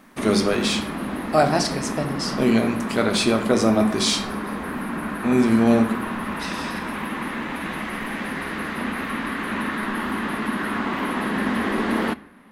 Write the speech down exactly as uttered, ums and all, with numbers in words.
Közben is. Alvás közben is. Igen, keresi a kezemet is. Jó.